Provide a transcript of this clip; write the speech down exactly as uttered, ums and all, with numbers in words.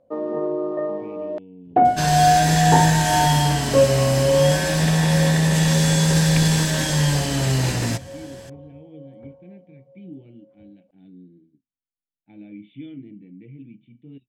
Es tan atractivo al, al, al, a la visión, ¿entendés? El bichito de